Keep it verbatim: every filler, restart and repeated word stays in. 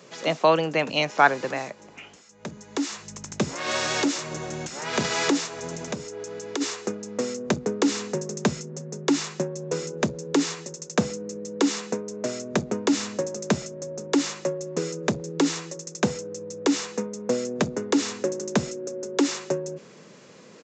and folding them inside of the back.